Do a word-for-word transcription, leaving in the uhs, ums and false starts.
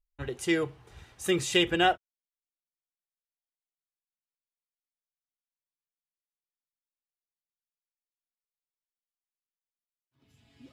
it too. This thing's shaping up.